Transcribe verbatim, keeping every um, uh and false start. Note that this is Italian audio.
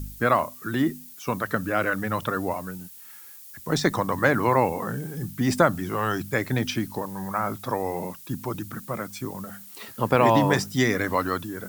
però lì sono da cambiare almeno tre uomini. E poi secondo me loro in pista hanno bisogno di tecnici con un altro tipo di preparazione, no, però... e di mestiere, voglio dire.